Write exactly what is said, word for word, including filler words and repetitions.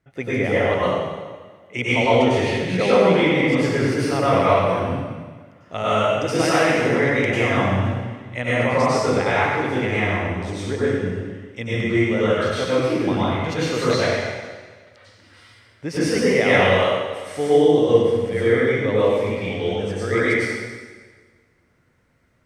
the Gamma, a politician, shall meetings because this is not about them, uh, decided to wear a gown, and across the back of the gown was written in big letters, so keep in mind, just for a second. This is a gala full of very wealthy people. It's very